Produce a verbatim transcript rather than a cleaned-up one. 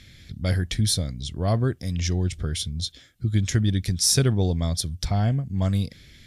by her two sons, Robert and George Persons, who contributed considerable amounts of time, money,